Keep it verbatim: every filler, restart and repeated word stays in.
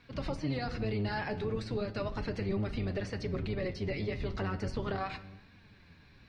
بتفاصيل أخبارنا، الدروس توقفت اليوم في مدرسة بورقيبة الابتدائية في القلعة الصغرى.